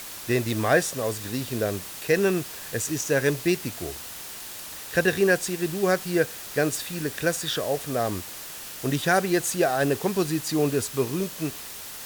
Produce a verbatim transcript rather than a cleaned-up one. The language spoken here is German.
den die meisten aus Griechenland kennen. Es ist der Rembetiko. Katharina Tsiridou hat hier ganz viele klassische Aufnahmen. Und ich habe jetzt hier eine Komposition des berühmten